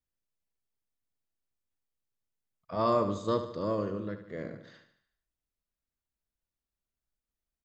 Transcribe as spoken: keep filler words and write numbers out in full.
اه بالظبط، اه يقول لك.